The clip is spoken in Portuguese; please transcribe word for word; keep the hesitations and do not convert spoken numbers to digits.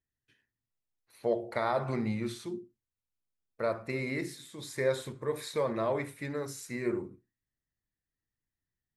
focado nisso para ter esse sucesso profissional e financeiro.